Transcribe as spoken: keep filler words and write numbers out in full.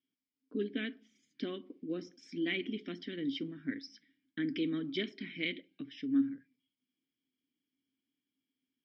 Coulthard's stop was slightly faster than Schumacher's, and came out just ahead of Schumacher.